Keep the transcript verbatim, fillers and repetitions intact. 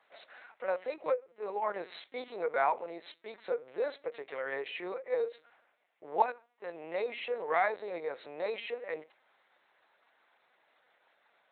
But I think what the Lord is speaking about when he speaks of this particular issue is what the nation rising against nation and